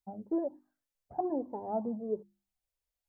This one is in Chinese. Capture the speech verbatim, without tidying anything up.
嗯，就是他们想要对自己